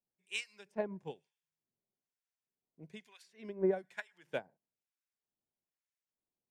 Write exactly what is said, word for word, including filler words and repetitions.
in the temple. And people are seemingly okay with that.